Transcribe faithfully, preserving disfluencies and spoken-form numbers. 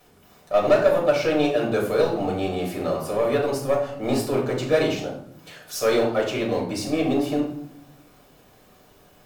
Однако в отношении эн дэ эф эл мнение финансового ведомства не столь категорично. В своем очередном письме Минфин